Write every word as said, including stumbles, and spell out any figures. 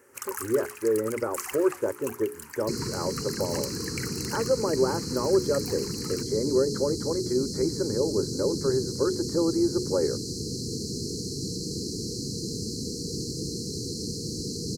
Yes, in about four seconds, it dumps out the following. As of my last knowledge update, in January twenty twenty-two, Taysom Hill was known for his versatility as a player.